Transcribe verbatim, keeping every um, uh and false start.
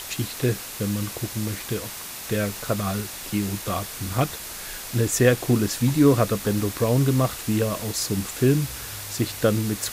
Geschichte, wenn man gucken möchte, ob der Kanal Geodaten hat. Ein sehr cooles Video hat der Bendo Brown gemacht, wie er aus so einem Film sich dann mit